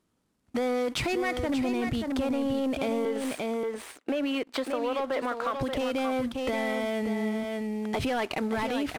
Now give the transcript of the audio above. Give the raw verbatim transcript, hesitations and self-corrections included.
The trademark the that I'm going to be getting is is maybe just maybe a little bit more complicated, more complicated than, than I feel like I'm ready, like